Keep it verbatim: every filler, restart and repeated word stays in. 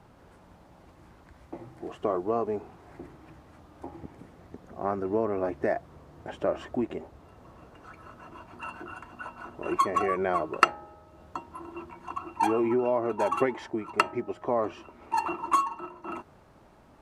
we'll start rubbing on the rotor like that and start squeaking. Well, you can't hear it now, but you, you all heard that brake squeak in people's cars.